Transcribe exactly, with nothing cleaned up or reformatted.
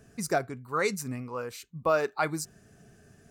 he's got good grades in English, but I was